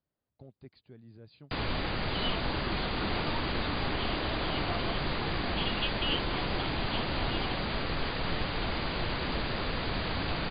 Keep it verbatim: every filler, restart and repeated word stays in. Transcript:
Contextualisation.